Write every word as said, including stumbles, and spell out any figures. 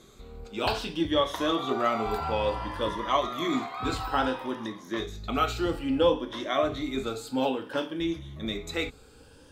Y'all should give yourselves a round of applause because without you, this product wouldn't exist. I'm not sure if you know, but Geology is a smaller company and they take